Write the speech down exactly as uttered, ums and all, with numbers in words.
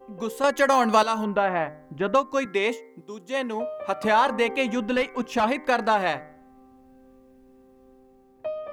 ਗੁੱਸਾ ਚੜ੍ਹਾਉਣ ਵਾਲਾ ਹੁੰਦਾ ਹੈ ਜਦੋਂ ਕੋਈ ਦੇਸ਼ ਦੂਜੇ ਨੂੰ ਹਥਿਆਰ ਦੇ ਕੇ ਯੁੱਧ ਲਈ ਉਤਸ਼ਾਹਿਤ ਕਰਦਾ ਹੈ।